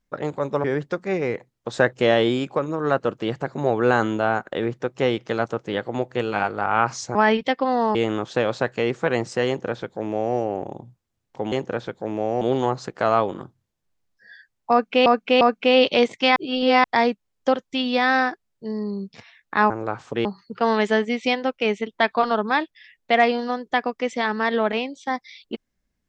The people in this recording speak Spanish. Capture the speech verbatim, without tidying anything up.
En cuanto a lo que he visto que, o sea, que ahí cuando la tortilla está como blanda, he visto que ahí que la tortilla como que la, la asa, Aguadita como, bien, no sé, o sea, ¿qué diferencia hay entre eso? Como, como entre eso, como uno hace cada uno. ok, ok, ok, es que ahí hay tortilla, mm, ah, La fría, como me estás diciendo que es el taco normal, pero hay un, un taco que se llama Lorenza